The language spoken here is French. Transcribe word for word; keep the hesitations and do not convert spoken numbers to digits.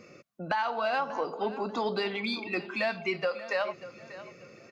Bauer regroupe autour de lui le club des docteurs